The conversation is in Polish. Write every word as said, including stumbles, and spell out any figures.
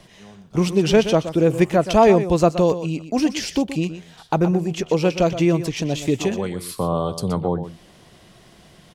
różnych rzeczach, które wykraczają poza to i użyć sztuki, aby mówić o rzeczach dziejących się na świecie?